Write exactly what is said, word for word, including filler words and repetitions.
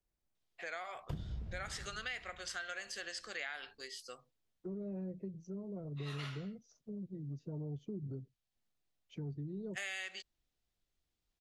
Però, però secondo me è proprio San Lorenzo dell'Escorial questo. Eh, che zona dovrebbe essere? Sì, siamo al sud, diciamo così. Io, Eh,